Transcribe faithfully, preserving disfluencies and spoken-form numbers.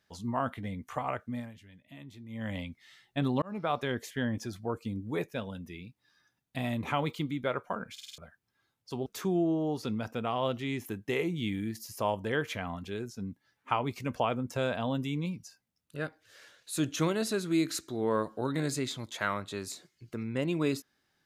marketing, product management, engineering, and learn about their experiences working with L and D and how we can be better partners together. So we'll tools and methodologies that they use to solve their challenges and how we can apply them to L and D needs. Yeah. So join us as we explore organizational challenges, the many ways